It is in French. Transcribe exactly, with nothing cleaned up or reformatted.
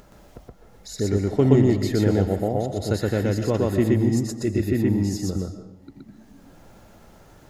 C'est le premier dictionnaire en France consacré à l'histoire des féministes et des féminismes.